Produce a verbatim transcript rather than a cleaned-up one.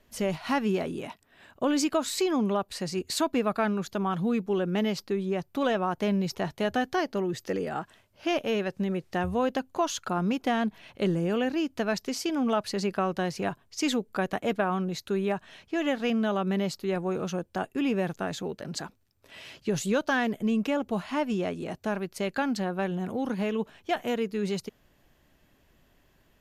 Se häviäjiä. Olisiko sinun lapsesi sopiva kannustamaan huipulle menestyjiä, tulevaa tennistähteä tai taitoluistelijaa? He eivät nimittäin voita koskaan mitään, ellei ole riittävästi sinun lapsesi kaltaisia sisukkaita epäonnistujia, joiden rinnalla menestyjä voi osoittaa ylivertaisuutensa. Jos jotain, niin kelpo häviäjiä tarvitsee kansainvälinen urheilu ja erityisesti